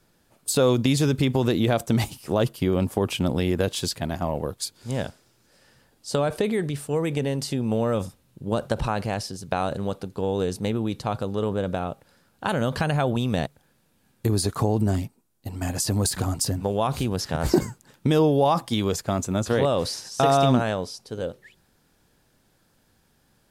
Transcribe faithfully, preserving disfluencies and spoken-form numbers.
So these are the people that you have to make like you, unfortunately. That's just kind of how it works. Yeah. So I figured before we get into more of what the podcast is about and what the goal is, maybe we talk a little bit about, I don't know, kind of how we met. It was a cold night in Madison, Wisconsin. Milwaukee, Wisconsin. Milwaukee, Wisconsin. That's right. Close. sixty um, miles to the...